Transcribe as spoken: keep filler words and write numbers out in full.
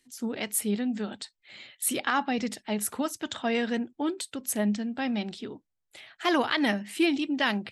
zu erzählen wird. Sie arbeitet als Kursbetreuerin und Dozentin bei MenQ. Hallo Anne, vielen lieben Dank,